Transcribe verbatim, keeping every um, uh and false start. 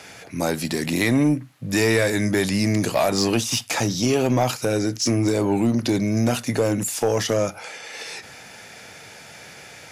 mal wieder gehen, der ja in Berlin gerade so richtig Karriere macht. Da sitzen sehr berühmte Nachtigallenforscher